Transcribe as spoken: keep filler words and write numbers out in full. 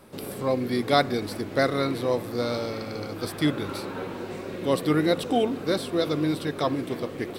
From the guardians, the parents of the, the students. Because during at school, that's where the ministry come into the picture.